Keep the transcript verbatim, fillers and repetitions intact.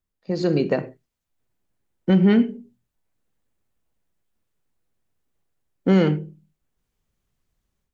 Resumida. Uhum. Hum.